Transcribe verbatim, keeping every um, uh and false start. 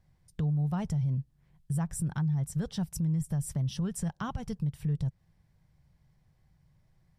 Domo weiterhin. Sachsen-Anhalts Wirtschaftsminister Sven Schulze arbeitet mit Flöter